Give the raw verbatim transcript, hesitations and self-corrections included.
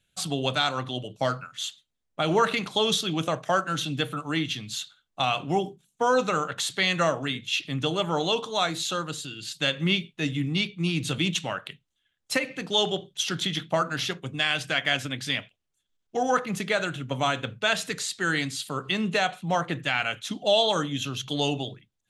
possible without our global partners. By working closely with our partners in different regions, uh, we'll further expand our reach and deliver localized services that meet the unique needs of each market. Take the global strategic partnership with NASDAQ as an example. We're working together to provide the best experience for in-depth market data to all our users globally.